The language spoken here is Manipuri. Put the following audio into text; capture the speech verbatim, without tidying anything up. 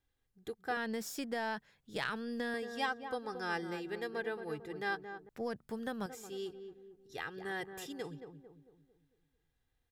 ꯗꯨꯀꯥꯟ ꯑꯁꯤꯗ ꯌꯥꯝꯅ ꯌꯥꯛꯄ ꯃꯉꯥꯜ ꯂꯩꯕꯅ ꯃꯔꯝ ꯑꯣꯏꯗꯨꯅ ꯄꯣꯠ ꯄꯨꯝꯅꯃꯛꯁꯤ ꯌꯥꯝꯅ ꯊꯤꯅ ꯎꯏ꯫